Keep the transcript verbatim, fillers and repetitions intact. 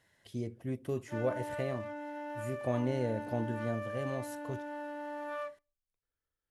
qui est plutôt, tu vois, effrayant, vu qu'on est, euh, qu'on devient vraiment scotché